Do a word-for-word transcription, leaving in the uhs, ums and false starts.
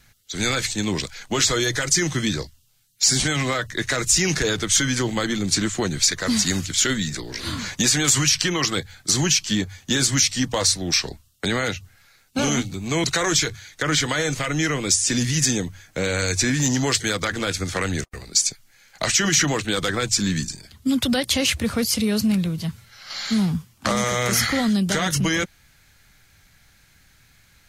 Это мне нафиг не нужно. Больше того, я и картинку видел. Если мне нужна картинка, я это все видел в мобильном телефоне. Все картинки, все видел уже. Если мне звучки нужны, звучки. Я и звучки послушал. Понимаешь? Ну, ну вот, короче, короче, моя информированность с телевидением, э, телевидение не может меня догнать в информированности. А в чем еще может меня догнать телевидение? Ну, туда чаще приходят серьезные люди. Ну, они а, склонны, да. Как бы это...